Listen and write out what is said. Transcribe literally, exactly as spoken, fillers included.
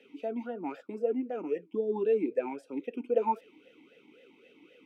کمی هم وقت می‌ذاریم در مورد دوره درس‌هایی که تو طول هفته